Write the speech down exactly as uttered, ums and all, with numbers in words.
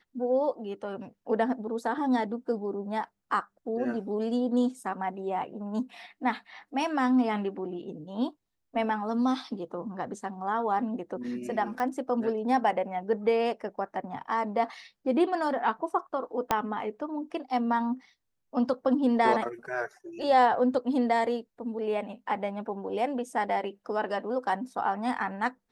Bu, gitu. Udah berusaha ngadu ke gurunya, aku Iya. dibully nih sama dia ini. Nah, memang yang dibully ini memang lemah gitu, nggak bisa ngelawan gitu. Mmm, Sedangkan si bet pembulinya badannya gede, kekuatannya ada. Jadi menurut aku faktor utama itu mungkin emang untuk penghindara Keluarga sih. iya, untuk menghindari pembulian adanya pembulian bisa dari keluarga dulu kan, soalnya anak